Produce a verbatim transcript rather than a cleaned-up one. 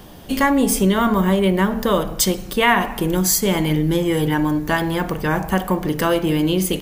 Cami, si no vamos a ir en auto, chequea que no sea en el medio de la montaña, porque va a estar complicado ir y venir. Si